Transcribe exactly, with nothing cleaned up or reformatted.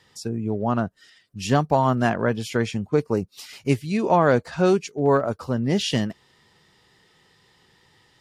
So you'll want to jump on that registration quickly. If you are a coach or a clinician,